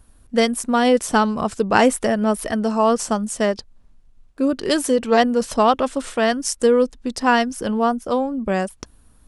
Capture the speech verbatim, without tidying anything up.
Then smiled some of the bystanders, and the hall son said, "Good is it when the thought of a friend stirreth betimes in one's own breast."